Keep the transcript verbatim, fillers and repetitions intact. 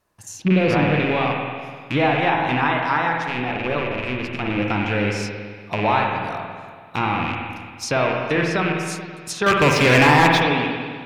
He knows him pretty well. Yeah, yeah, and I, I actually met Will when he was playing with Andres a while ago. Um, so there's some s- circles here, and I actually